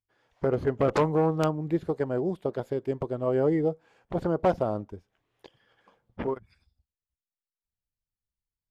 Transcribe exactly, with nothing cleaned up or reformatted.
Pero si me pongo una- un disco que me gusta, que hace tiempo que no había oído, pues se me pasa antes. Pues